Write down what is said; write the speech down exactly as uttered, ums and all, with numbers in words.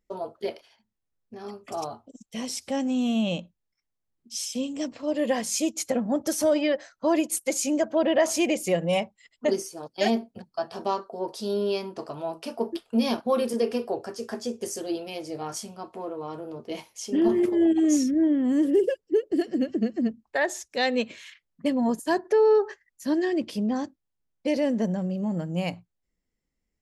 と思って。なんか。確かに。シンガポールらしいって言ったら、本当そういう法律ってシンガポールらしいですよね。そうですよね。なんかタバコ、禁煙とかも結構ね、法律で結構カチカチってするイメージがシンガポールはあるので、シンガポールらしい。確かに。でもお砂糖、そんなに決まってるんだ、飲み物ね。